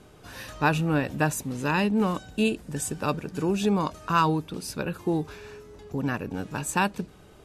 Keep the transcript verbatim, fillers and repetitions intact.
Važno je da smo zajedno i da se dobro družimo, a u tu svrhu u naredna dva sata